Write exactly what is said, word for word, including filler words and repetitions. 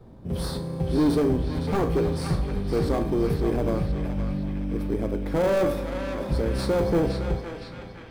using calculus. For example, if we have a if we have a curve, say a circle,